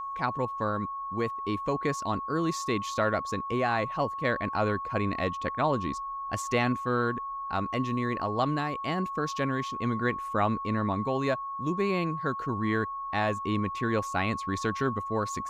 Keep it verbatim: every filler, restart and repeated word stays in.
capital firm with a focus on early stage startups in A I, healthcare, and other cutting edge technologies. A Stanford um, engineering alumni and first generation immigrant from Inner Mongolia, Liu began her career as a material science researcher before succeeding